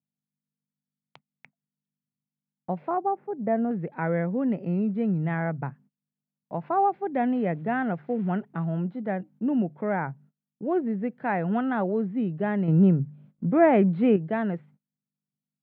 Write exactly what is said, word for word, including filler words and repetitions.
Ɔfaabɔfo da no dze awerɛhow na enyigye nyinara ba. Ɔfaabɔfo da no yɛ Ghanafo hɔn ahomgyeeda no mu kor a wodzi dzi kae hɔn a wodzii Ghana enyim ber a egyee Ghana